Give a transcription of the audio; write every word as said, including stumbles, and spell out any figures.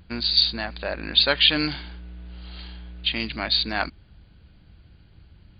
snap that intersection, change my snap